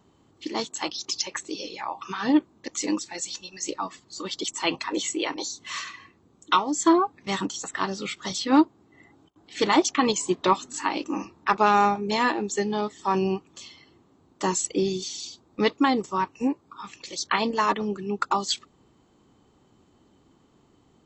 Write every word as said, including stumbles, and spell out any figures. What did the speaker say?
Vielleicht zeige ich die Texte hier ja auch mal, beziehungsweise ich nehme sie auf. So richtig zeigen kann ich sie ja nicht. Außer, während ich das gerade so spreche, vielleicht kann ich sie doch zeigen, aber mehr im Sinne von, dass ich mit meinen Worten hoffentlich Einladungen genug ausspreche,